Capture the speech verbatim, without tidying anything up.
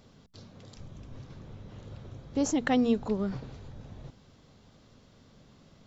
песня каникулы